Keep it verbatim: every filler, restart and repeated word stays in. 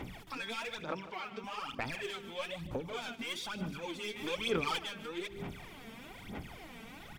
අනගාരിക ධර්මපාලතුමා පැහැදිලිව කියවනේ ඔබ දේශද්‍රෝහී නොවි රාජද්‍රෝහී